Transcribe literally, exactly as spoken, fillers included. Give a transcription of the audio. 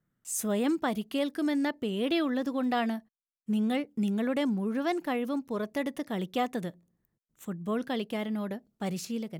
സ്വയം പരിക്കേൽക്കുമെന്ന പേടി ഉള്ളതുകൊണ്ടാണ് നിങ്ങൾ നിങ്ങളുടെ മുഴുവൻ കഴിവും പുറത്തെടുത്ത് കളിക്കാത്തത്. ഫുട്ബോൾ കളിക്കാരനോട് പരിശീലകൻ